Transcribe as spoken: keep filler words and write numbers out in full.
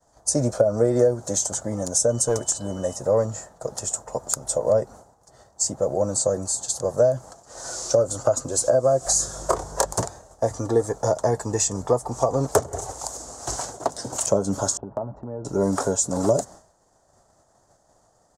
C D player and radio, digital screen in the centre, which is illuminated orange. Got digital clock to the top right. Seatbelt warning signs just above there. Drivers and passengers airbags. Air, con uh, air conditioned glove compartment. Drivers and passengers vanity mirrors at their own personal light.